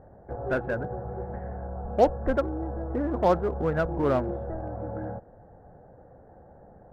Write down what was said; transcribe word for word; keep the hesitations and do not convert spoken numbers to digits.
Ters geldi. Hop dedim. Hadi oynayıp ko'ramiz.